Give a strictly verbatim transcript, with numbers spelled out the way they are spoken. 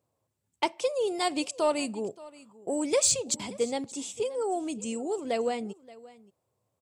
Akken yenna Victor Hugo, ulac iǧehden am tikti iwumi d-yewweḍ lawan-is.